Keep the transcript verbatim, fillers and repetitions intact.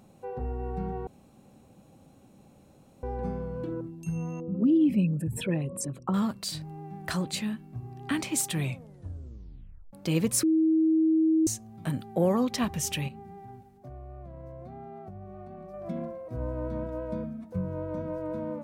Weaving the threads of art, culture, and history. David Sweet's An Oral Tapestry.